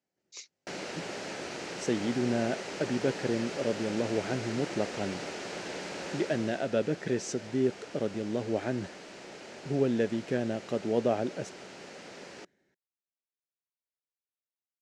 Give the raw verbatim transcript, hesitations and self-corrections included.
سيدنا أبي بكر رضي الله عنه مطلقا، لأن أبا بكر الصديق رضي الله عنه هو الذي كان قد وضع الأسباب